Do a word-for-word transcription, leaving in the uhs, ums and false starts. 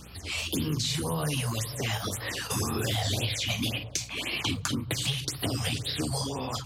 Enjoy yourself, relish in it, and complete the ritual.